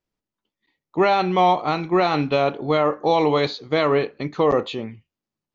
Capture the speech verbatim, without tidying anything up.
Grandma and Granddad were always very encouraging.